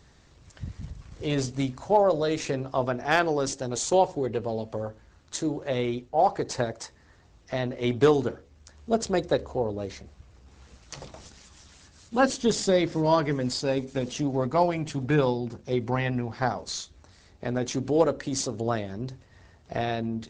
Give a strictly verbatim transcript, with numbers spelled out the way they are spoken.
is the correlation of an analyst and a software developer to an architect and a builder. Let's make that correlation. Let's just say, for argument's sake, that you were going to build a brand new house and that you bought a piece of land and